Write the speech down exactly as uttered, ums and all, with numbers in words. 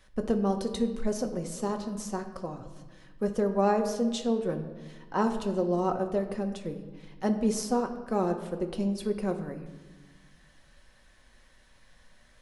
But the multitude presently sat in sackcloth, with their wives and children, after the law of their country, and besought God for the king's recovery.